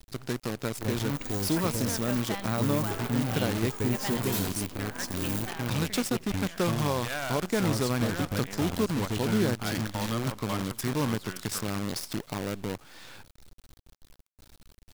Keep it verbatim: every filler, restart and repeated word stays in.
k tejto otázke, že súhlasím s vami, že áno, Nitra je kultúrny mesta. Ale čo sa týka toho organizovania týchto kultúrnych podujatí, ako máme civilometocké slávnosti, alebo